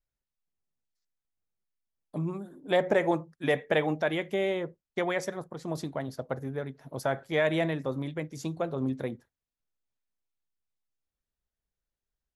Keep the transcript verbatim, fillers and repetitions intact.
Le, pregun- le preguntaría qué, qué voy a hacer en los próximos cinco años a partir de ahorita. O sea, ¿qué haría en el dos mil veinticinco al dos mil treinta?